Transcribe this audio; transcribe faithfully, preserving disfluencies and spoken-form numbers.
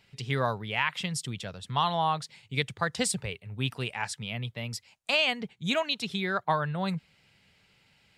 to hear our reactions to each other's monologues, you get to participate in weekly Ask Me Anythings, and you don't need to hear our annoying